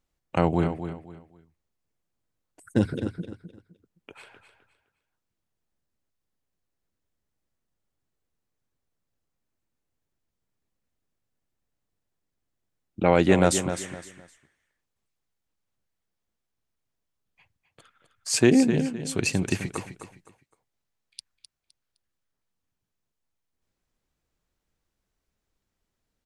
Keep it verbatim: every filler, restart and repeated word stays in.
Ah, huevo. La ballena azul. Sí, mira, soy científico.